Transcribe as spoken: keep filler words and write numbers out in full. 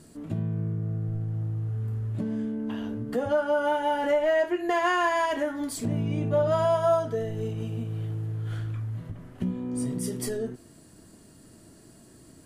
I got every night and don't sleep all day since you took